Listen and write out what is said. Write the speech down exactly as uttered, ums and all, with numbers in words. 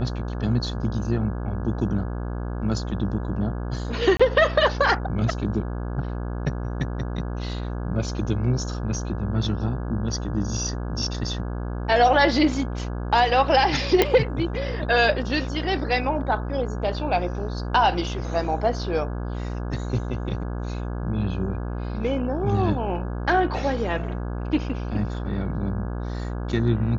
masque qui permet de se déguiser en, en bokoblin. Masque de bokoblin. Masque de... masque de monstre, masque de Majora ou masque de dis discrétion. Alors là, j'hésite. Alors là, j'hésite. Euh, je dirais vraiment, par pure hésitation, la réponse A, mais je suis vraiment pas sûre. Bien joué. Mais non. Bien. Incroyable. Incroyable. Quel est le nom